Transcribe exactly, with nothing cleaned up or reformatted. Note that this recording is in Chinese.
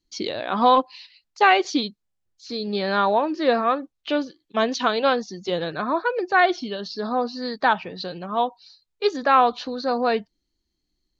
起了，然后在一起几年啊，我忘记了，好像就是蛮长一段时间的。然后他们在一起的时候是大学生，然后一直到出社会